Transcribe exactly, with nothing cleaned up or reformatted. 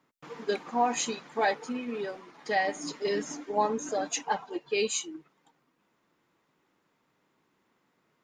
The Cauchy criterion test is one such application.